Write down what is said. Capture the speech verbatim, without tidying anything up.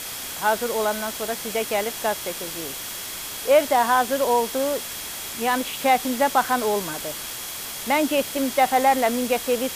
hazır olandan sonra sizə gəlib qaz çəkəcəyik. Ev də hazır oldu, yəni şikayətimizə baxan olmadı. Mən getdim dəfələrlə Mingəçevir